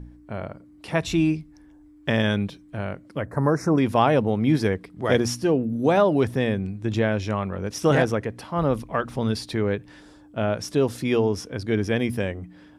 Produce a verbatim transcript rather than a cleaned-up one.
uh, catchy and uh, like commercially viable music right. that is still well within the jazz genre, that still yeah. has like a ton of artfulness to it, uh, still feels as good as anything.